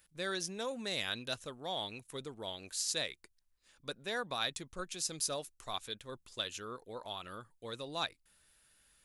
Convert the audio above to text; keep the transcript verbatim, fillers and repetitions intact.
There is no man doth a wrong for the wrong's sake, but thereby to purchase himself profit or pleasure or honor or the like.